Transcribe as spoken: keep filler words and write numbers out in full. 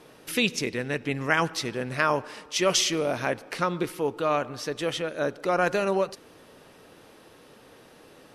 defeated and they'd been routed, and how Joshua had come before God and said, Joshua, uh, God, I don't know what to